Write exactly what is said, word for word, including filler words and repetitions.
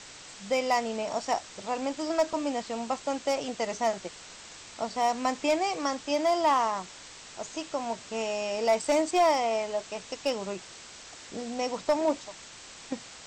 del anime. O sea, realmente es una combinación bastante interesante. O sea, mantiene, mantiene la, así como que la esencia de lo que es Kakegurui. Me gustó mucho.